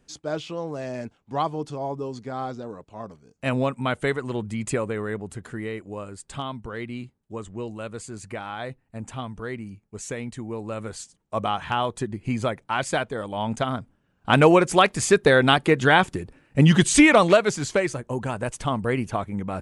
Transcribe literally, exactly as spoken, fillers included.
special, and bravo to all those guys that were a part of it. And one my favorite little detail they were able to create was Tom Brady was Will Levis's guy, and Tom Brady was saying to Will Levis about how to – he's like, I sat there a long time. I know what it's like to sit there and not get drafted. And you could see it on Levis's face like, oh, God, that's Tom Brady talking about